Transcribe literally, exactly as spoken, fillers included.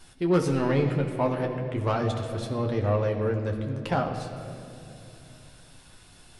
It was an arrangement Father had devised to facilitate our labor in lifting the cows.